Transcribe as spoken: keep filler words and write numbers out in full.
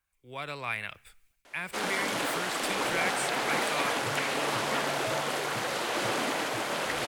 What a lineup. After hearing the first two tracks, I thought